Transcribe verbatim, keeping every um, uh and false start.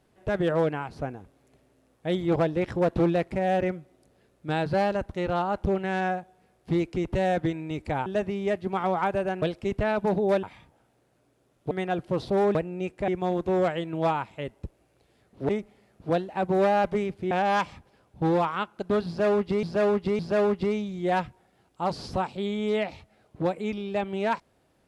تبعون أحسنه. أيها الإخوة الأكارم، ما زالت قراءتنا في كتاب النكاح الذي يجمع عددا، والكتاب هو من الفصول والنكاح موضوع واحد، والأبواب في النكاح هو عقد الزوجي زوجي زوجية الصحيح وإن لم يحصل